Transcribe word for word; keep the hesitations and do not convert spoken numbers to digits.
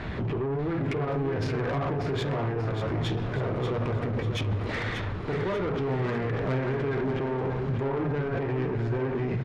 dovrebbero essere accessorie nella sua partecipazione. Per quale ragione avete avuto voglia e desiderio di